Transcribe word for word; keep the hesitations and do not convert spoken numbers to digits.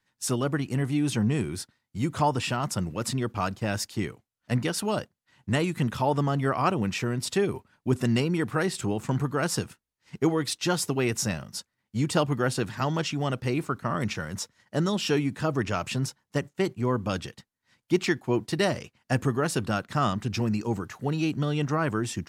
Celebrity interviews or news, you call the shots on what's in your podcast queue. And guess what? Now you can call them on your auto insurance too with the Name Your Price tool from Progressive. It works just the way it sounds. You tell Progressive how much you want to pay for car insurance, and they'll show you coverage options that fit your budget. Get your quote today at Progressive dot com to join the over twenty-eight million drivers who